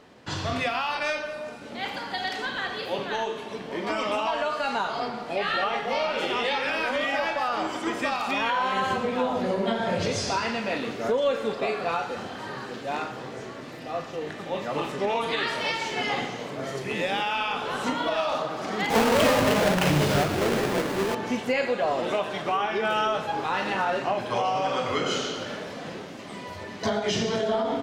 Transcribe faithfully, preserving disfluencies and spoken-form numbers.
Komm die Haare! Er ist doch der Mama, die ist und gut. Immer locker machen. Und ja, Beine melden. So ist super. Gerade. Ja. Schaut so. Ja, gut. Ja, super. Sieht sehr gut aus. Auf die Beine. Beine halten. Aufbauen. Dankeschön, meine Damen.